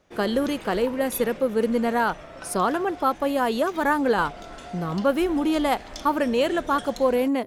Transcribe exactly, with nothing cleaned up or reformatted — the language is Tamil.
கல்லூரி கலை விழா சிறப்பு விருந்தினரா சாலமன் பாப்பையா ஐயா வராங்களா? நம்பவே முடியல அவரை நேர்ல பார்க்க போறேன்னு.